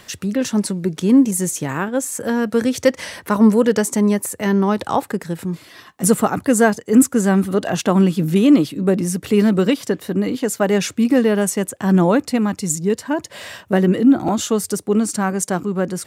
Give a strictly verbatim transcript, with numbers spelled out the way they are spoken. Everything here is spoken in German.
Spiegel schon zu Beginn dieses Jahres äh, berichtet. Warum wurde das denn jetzt erneut aufgegriffen? Also vorab gesagt, insgesamt wird erstaunlich wenig über diese Pläne berichtet, finde ich. Es war der Spiegel, der das jetzt erneut thematisiert hat, weil im Innenausschuss des Bundestages darüber diskutiert